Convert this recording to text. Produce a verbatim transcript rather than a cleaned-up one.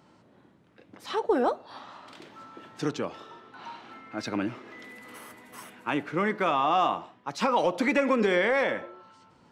사고요? 들었죠? 아 잠깐만요. 아니 그러니까 아 차가 어떻게 된 건데?